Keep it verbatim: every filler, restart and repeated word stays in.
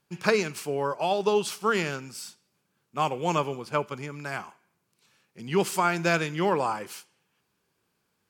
paying for, all those friends, not a one of them was helping him now. And you'll find that in your life.